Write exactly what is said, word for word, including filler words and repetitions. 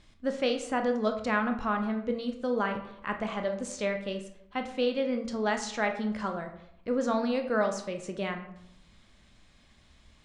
The face that had looked down upon him beneath the light at the head of the staircase had faded into less striking color. It was only a girl's face again.